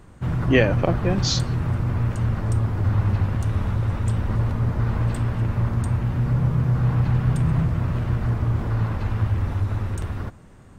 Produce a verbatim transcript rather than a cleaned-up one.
Yeah, fuck yes.